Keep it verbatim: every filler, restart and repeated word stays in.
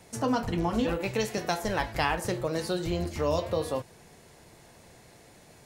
¿Esto matrimonio? ¿Pero qué crees, que estás en la cárcel con esos jeans rotos o...?